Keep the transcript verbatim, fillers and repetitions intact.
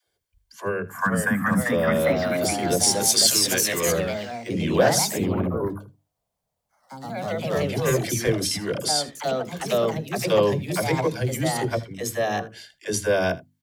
For for the sake of uh, let's, let's assume that you are in the U S and you want to book. You can pay with euros. So, so I think what used to happen is that is that